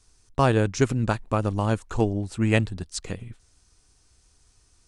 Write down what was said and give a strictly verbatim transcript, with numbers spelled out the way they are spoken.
Spider, driven back by the live coals, re-entered its cave.